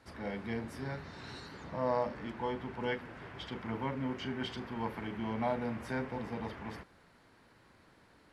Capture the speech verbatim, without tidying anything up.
агенция а, и който проект ще превърне училището в регионален център за разпространение